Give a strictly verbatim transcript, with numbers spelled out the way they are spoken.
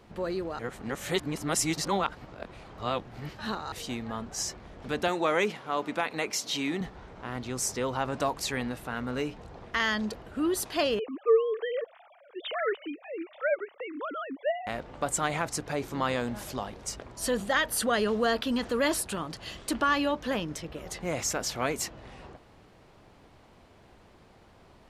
Boy, you are. Well, a few months. But don't worry, I'll be back next June, and you'll still have a doctor in the family. And who's paying? Uh, but I have to pay for my own flight. So that's why you're working at the restaurant, to buy your plane ticket? Yes, that's right.